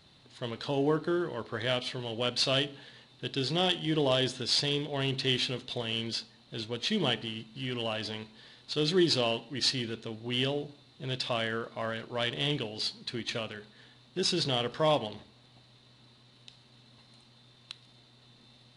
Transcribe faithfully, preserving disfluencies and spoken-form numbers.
from a coworker or perhaps from a website that does not utilize the same orientation of planes as what you might be utilizing. So as a result, we see that the wheel and the tire are at right angles to each other. This is not a problem.